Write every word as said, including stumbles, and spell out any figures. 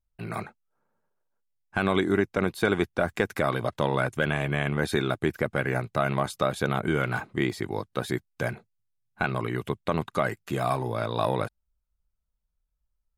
lennon. Hän oli yrittänyt selvittää, ketkä olivat olleet veneineen vesillä pitkäperjantain vastaisena yönä viisi vuotta sitten. Hän oli jututtanut kaikkia alueella ole.